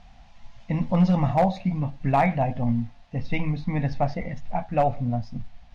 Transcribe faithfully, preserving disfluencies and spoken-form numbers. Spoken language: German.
In unserem Haus liegen noch Bleileitungen, deswegen müssen wir das Wasser erst ablaufen lassen.